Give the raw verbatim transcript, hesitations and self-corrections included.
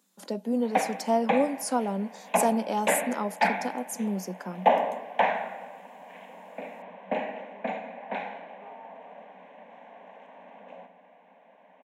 auf der Bühne des Hotel Hohenzollern seine ersten Auftritte als Musiker.